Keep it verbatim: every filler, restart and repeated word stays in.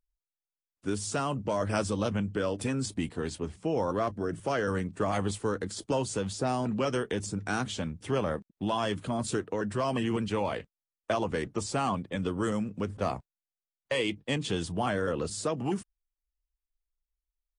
This soundbar has eleven built-in speakers with four upward-firing drivers for explosive sound. Whether it's an action thriller, live concert or drama you enjoy, elevate the sound in the room with the eight inches wireless subwoofer.